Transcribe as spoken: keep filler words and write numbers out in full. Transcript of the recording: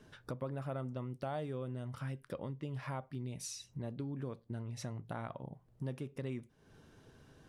Kapag nakaramdam tayo ng kahit kaunting happiness na dulot ng isang tao, nagkikrave